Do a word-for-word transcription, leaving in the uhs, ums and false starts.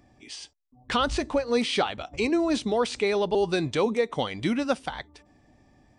Consequently, Shiba Inu is more scalable than Dogecoin due to the fact